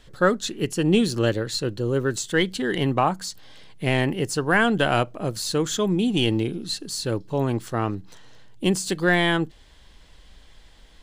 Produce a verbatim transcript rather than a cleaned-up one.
Approach, it's a newsletter, so delivered straight to your inbox, and it's a roundup of social media news, so pulling from Instagram,